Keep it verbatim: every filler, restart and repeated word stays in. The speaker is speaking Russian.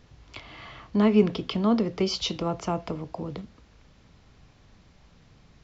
новинки кино две тысячи двадцатого года